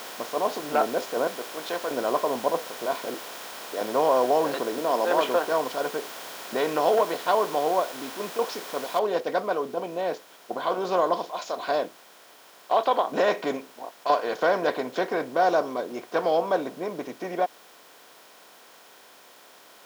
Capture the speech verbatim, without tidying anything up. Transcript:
بس انا اقصد ان لا. الناس كمان بتكون شايفه ان العلاقه من بره شكلها حلو، يعني ان هو واو انتوا لاقيين على بعض وبتاع ومش عارف ايه، لان هو بيحاول، ما هو بيكون توكسيك فبيحاول يتجمل قدام الناس وبيحاول يظهر العلاقه في احسن حال. اه طبعا، لكن اه فاهم، لكن فكره بقى لما يجتمعوا هما الاثنين بتبتدي بقى